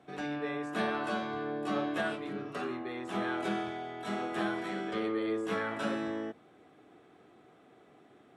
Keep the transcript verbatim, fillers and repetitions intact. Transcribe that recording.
Louis Bass down up, up down me with Louis Bass down up, up down me with Louis Bass down up.